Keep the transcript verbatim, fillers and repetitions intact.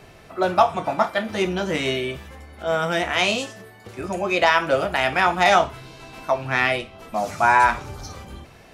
Lên bóc mà còn bắt cánh tim nữa thì uh, hơi ấy, kiểu không có gây đam được nè, mấy ông thấy không? Không hai một ba